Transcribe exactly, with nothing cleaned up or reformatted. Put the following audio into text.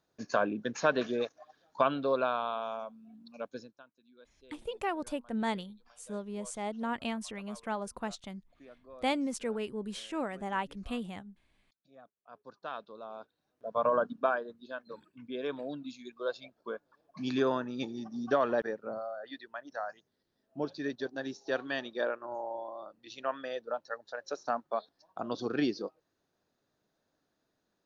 Pensate che quando la mh, rappresentante di U S A I think I will take the money, Sylvia said, not answering Estrella's question. Then Mister Waite will be sure that I can pay him. Ha portato la, la parola di Biden dicendo invieremo undici virgola cinque milioni di dollari per uh, aiuti umanitari. Molti dei giornalisti armeni che erano vicino a me durante la conferenza stampa hanno sorriso.